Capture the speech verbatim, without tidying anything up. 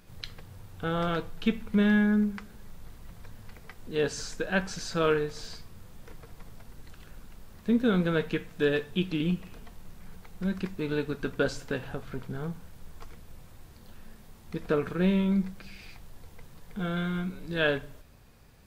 uh, equipment. Yes, the accessories. I think that I'm gonna keep the Igly. I'm gonna keep Igly with the best that I have right now. Vital ring. Um, yeah,